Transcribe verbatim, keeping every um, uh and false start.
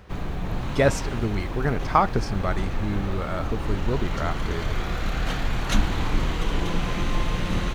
Guest of the week. We're going to talk to somebody who uh, hopefully will be drafted.